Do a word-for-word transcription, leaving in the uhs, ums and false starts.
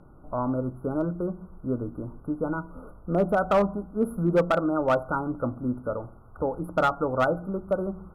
और मेरे चैनल पे ये देखिए, ठीक है ना। मैं चाहता हूँ कि इस वीडियो पर मैं वॉइस टाइम कंप्लीट करूँ, तो इस पर आप लोग राइट क्लिक करें